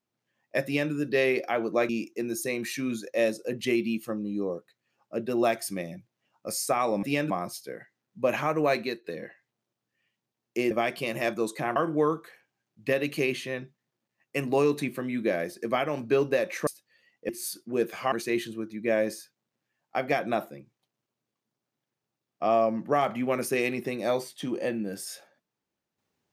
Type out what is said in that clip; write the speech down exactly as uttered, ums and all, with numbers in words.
At the end of the day, I would like to be in the same shoes as a J D from New York, a Deluxe Man, a Solomon, the end monster. But how do I get there? If I can't have those kind of hard work, dedication, and loyalty from you guys, if I don't build that trust, it's with conversations with you guys, I've got nothing. Um, Rob, do you want to say anything else to end this?